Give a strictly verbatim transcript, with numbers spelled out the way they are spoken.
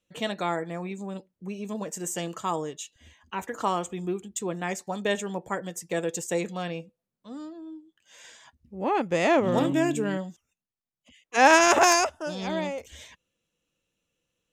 kindergarten, and we even went, we even went to the same college. After college, we moved into a nice one-bedroom apartment together to save money. Mm. One bedroom? One bedroom. Uh, mm. All right.